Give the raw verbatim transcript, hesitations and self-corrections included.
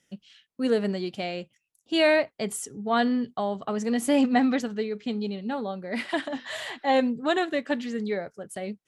We live in the U K. Here, it's one of, I was going to say members of the European Union, no longer, um, one of the countries in Europe, let's say.